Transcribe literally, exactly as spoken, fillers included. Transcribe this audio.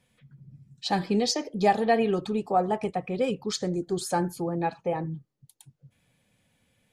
Sanginesek jarrerari loturiko aldaketak ere ikusten ditu zantzuen artean.